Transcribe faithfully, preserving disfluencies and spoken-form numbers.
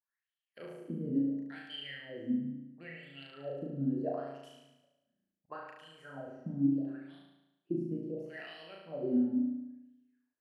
Eskiden anne geldi. Günlüğe altınlarca ayki. Baktığın zaman şu anki anne hiç de kimseye ağlatmadı yani.